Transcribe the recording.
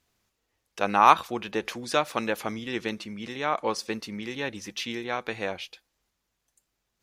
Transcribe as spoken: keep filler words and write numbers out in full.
Danach wurde der Tusa von der Familie Ventimiglia aus Ventimiglia di Sicilia beherrscht.